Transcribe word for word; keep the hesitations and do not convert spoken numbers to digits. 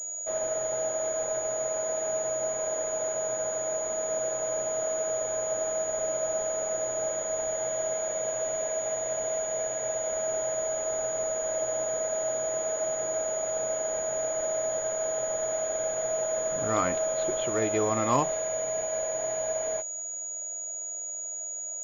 Right, switch the radio on and off.